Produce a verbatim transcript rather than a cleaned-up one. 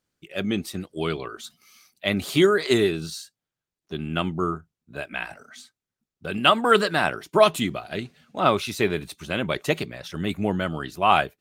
the Edmonton Oilers. And here is the number that matters. The number that matters, brought to you by, well, I should say that it's presented by Ticketmaster. Make more memories live.